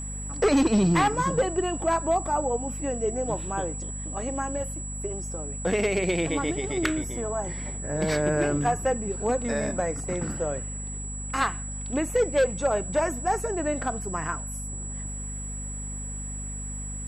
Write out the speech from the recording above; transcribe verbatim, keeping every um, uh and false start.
I'm not baby and crap broke out or move you in the name of marriage. Or him, I messy, same story. Um, what do you mean by same story? Ah, Missus Dave Joy, Joyce Blessing didn't come to my house.